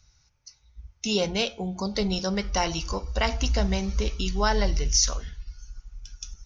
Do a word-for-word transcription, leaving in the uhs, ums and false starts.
Tiene un contenido metálico prácticamente igual al del Sol.